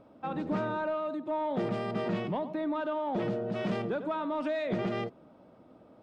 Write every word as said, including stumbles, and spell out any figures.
Du coin à l'eau du pont, montez-moi donc de quoi manger.